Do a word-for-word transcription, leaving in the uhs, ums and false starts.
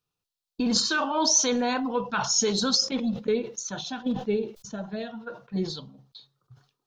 Ils seront célèbres par ses austérités, sa charité, sa verve plaisante.